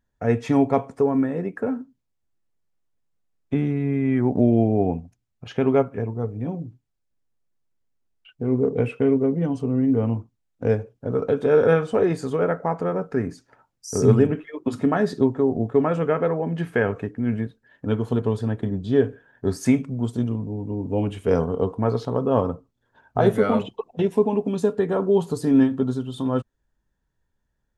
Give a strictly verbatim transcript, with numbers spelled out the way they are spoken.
Aí tinha o Capitão América e o, o- acho que era o, Ga- era o Gavião? Era o Ga- acho que era o Gavião, se eu não me engano. É, era, era, era só isso, ou era quatro, ou era três. Eu, eu lembro Sim. que os que mais, o que eu, o que eu mais jogava era o Homem de Ferro, que, é que no dia, ainda que eu falei pra você naquele dia, eu sempre gostei do, do, do Homem de Ferro, é o que eu mais achava da hora. Aí foi quando, Legal. aí foi quando eu comecei a pegar gosto, assim, né, por esse personagem.